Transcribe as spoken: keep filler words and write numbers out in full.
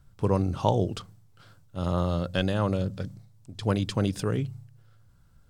put on hold. Uh, and now in a, a twenty twenty-three,